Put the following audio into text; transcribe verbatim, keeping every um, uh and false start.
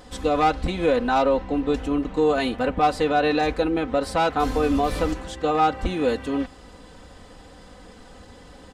उसके बाद थी वियो नारो कुंभ चूंडको ऐं भरपासे वारे इलाइक़नि में बरसात खां पोइ मौसम ख़ुशगवार थी वियो। चूंड